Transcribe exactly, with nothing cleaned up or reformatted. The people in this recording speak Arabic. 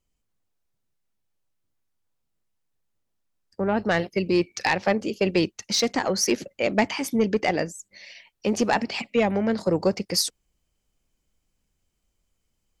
ونقعد مع في البيت، عارفه انت، في البيت الشتاء او الصيف بتحس ان البيت ألذ. انت بقى بتحبي عموما خروجاتك الص...